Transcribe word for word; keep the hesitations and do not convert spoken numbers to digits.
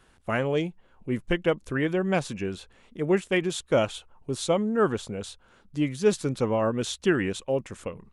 Finally, we've picked up three of their messages in which they discuss, with some nervousness, the existence of our mysterious ultrophone.